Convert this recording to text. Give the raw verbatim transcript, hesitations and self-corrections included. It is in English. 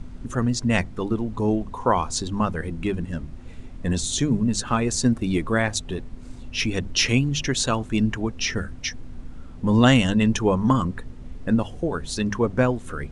from his neck the little gold cross his mother had given him, and as soon as Hyacinthia grasped it, she had changed herself into a church, Milan into a monk, and the horse into a belfry.